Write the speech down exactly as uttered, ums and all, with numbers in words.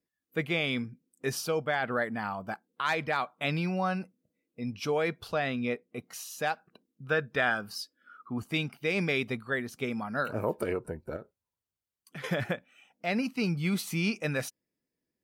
the game is so bad right now that I doubt anyone enjoy playing it except the devs who think they made the greatest game on earth. I hope they think that. Anything you see in the